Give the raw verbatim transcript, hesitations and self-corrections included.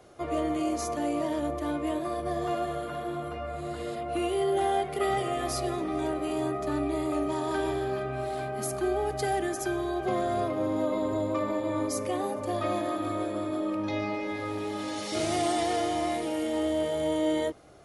Pianista y ataviada, y la creación abierta anhela escuchar su voz cantar.